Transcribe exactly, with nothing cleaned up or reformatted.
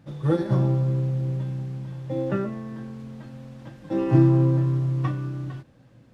a greyhound.